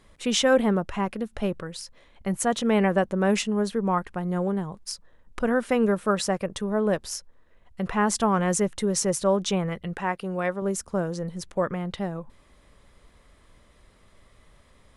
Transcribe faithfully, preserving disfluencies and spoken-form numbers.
She showed him a packet of papers, in such a manner that the motion was remarked by no one else, put her finger for a second to her lips, and passed on as if to assist old Janet in packing Waverley's clothes in his portmanteau.